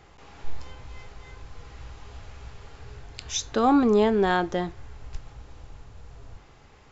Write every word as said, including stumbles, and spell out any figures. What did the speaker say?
что мне надо